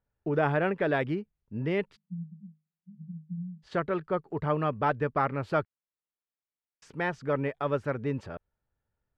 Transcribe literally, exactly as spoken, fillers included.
उदाहरणका लागि, नेट सटलकक उठाउन बाध्य पार्न सक्छ, स्म्यास गर्ने अवसर दिन्छ।